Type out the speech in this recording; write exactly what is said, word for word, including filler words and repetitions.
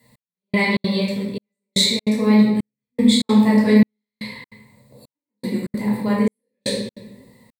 véleményét, vagy érzését, hogy nem is tudom, tehát, hogy tudjuk őt elfogadni.